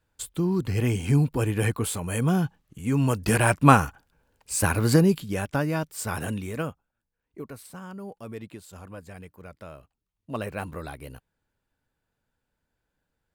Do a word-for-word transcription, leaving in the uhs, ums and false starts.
यस्तो धेरै हिउँ परिरहेको समयमा यो मध्यरातमा सार्वजनिक यातायात साधन लिएर एउटा सानो अमेरिकी सहरमा जाने कुरा त मलाई राम्रो लागेन।